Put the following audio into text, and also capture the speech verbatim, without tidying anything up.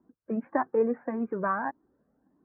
ele fez vários